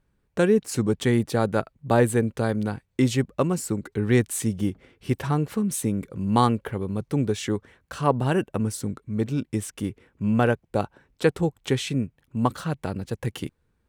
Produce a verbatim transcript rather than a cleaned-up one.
ꯇꯔꯦꯠ ꯁꯨꯕ ꯆꯍꯤꯆꯥꯗ ꯕꯥꯏꯖꯦꯟꯇꯥꯏꯟꯅ ꯏꯖꯤꯞ ꯑꯃꯁꯨꯡ ꯔꯦꯗ ꯁꯤꯒꯤ ꯍꯤꯊꯥꯡꯐꯝꯁꯤꯡ ꯃꯥꯡꯈ꯭ꯔꯕ ꯃꯇꯨꯡꯗꯁꯨ ꯈꯥ ꯚꯥꯔꯠ ꯑꯃꯁꯨꯡ ꯃꯤꯗꯜ ꯏꯁꯠꯀꯤ ꯃꯔꯛꯇ ꯆꯠꯊꯣꯛ ꯆꯠꯁꯤꯟ ꯃꯈꯥ ꯇꯥꯅ ꯆꯠꯊꯈꯤ꯫